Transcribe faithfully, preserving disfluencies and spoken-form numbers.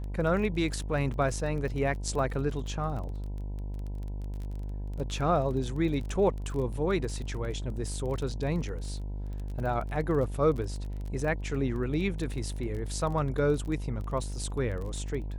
can only be explained by saying that he acts like a little child. A child is really taught to avoid a situation of this sort as dangerous, and our agoraphobist is actually relieved of his fear if someone goes with him across the square or street.